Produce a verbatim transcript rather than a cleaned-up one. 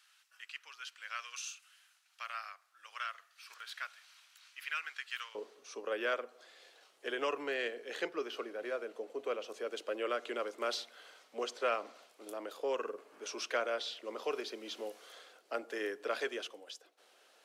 equipos desplegados para lograr su rescate. Y finalmente quiero subrayar el enorme ejemplo de solidaridad del conjunto de la sociedad española que una vez más muestra la mejor de sus caras, lo mejor de sí mismo ante tragedias como esta.